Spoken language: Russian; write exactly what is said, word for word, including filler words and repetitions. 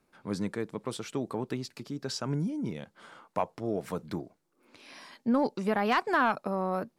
Возникает вопрос, а что, у кого-то есть какие-то сомнения по поводу? Ну, вероятно,